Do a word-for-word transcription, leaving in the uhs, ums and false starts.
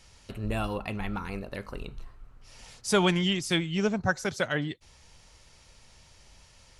like know in my mind that they're clean. So when you so you live in Park Slope, so are you